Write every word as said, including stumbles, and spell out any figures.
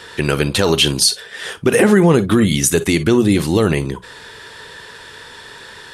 of intelligence, but everyone agrees that the ability of learning